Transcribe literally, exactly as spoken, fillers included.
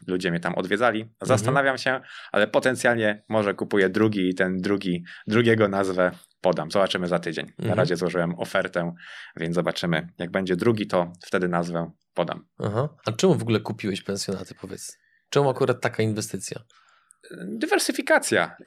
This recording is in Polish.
ludzie mnie tam odwiedzali. Zastanawiam mhm. się, ale potencjalnie może kupuję drugi i ten drugi, drugiego nazwę podam. Zobaczymy za tydzień. Mhm. Na razie złożyłem ofertę, więc zobaczymy. Jak będzie drugi, to wtedy nazwę podam. Aha. A czemu w ogóle kupiłeś pensjonaty, powiedz? Czemu akurat taka inwestycja? Dywersyfikacja.